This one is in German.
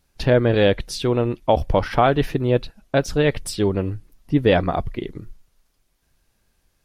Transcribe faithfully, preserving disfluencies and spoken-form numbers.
Thermoreaktionen auch pauschal definiert als Reaktionen, die Wärme abgeben.